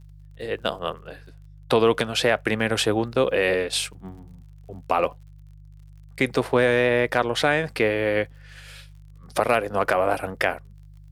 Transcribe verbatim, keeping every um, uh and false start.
Eh, no, no, todo lo que no sea primero o segundo es un, un palo. Quinto fue Carlos Sainz, que Ferrari no acaba de arrancar.